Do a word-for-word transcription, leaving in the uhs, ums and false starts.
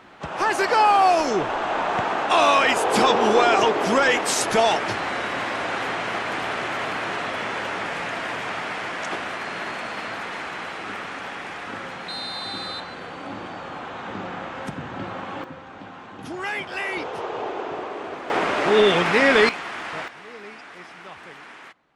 Has a goal! Oh, he's done well. Great stop. Great leap! Oh, nearly.